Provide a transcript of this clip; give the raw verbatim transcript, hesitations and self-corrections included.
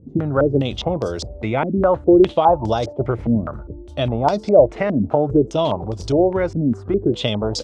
Tune resonate chambers, the I D L forty-five likes to perform, and the I P L ten holds its own with dual resonate speaker chambers